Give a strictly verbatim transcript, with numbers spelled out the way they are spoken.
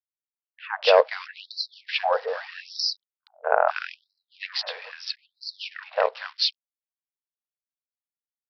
check out for his uh, links to his accounts.